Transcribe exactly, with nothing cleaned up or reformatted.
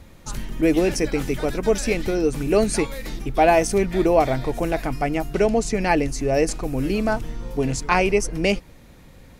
luego del setenta y cuatro por ciento de dos mil once, y para eso el buró arrancó con la campaña promocional en ciudades como Lima, Buenos Aires, México.